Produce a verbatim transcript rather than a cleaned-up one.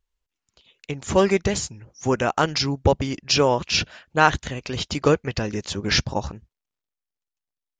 Infolgedessen wurde Anju Bobby George nachträglich die Goldmedaille zugesprochen.